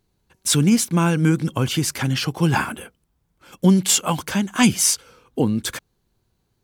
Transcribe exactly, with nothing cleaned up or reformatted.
Zunächst mal mögen Olchis keine Schokolade. Und auch kein Eis und